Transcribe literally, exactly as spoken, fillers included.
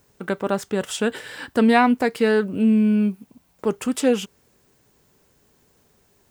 po raz pierwszy, to miałam takie mm, poczucie, że